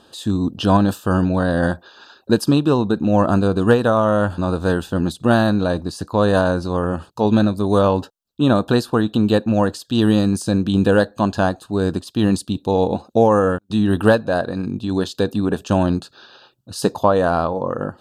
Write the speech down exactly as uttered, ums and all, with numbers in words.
to join a firm where that's maybe a little bit more under the radar, not a very famous brand like the Sequoias or Goldman of the world. You know, a place where you can get more experience and be in direct contact with experienced people? Or do you regret that and do you wish that you would have joined Sequoia or